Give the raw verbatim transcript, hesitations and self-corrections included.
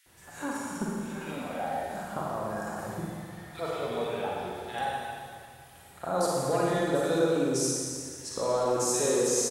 I was born in the Philippines, so I would say it's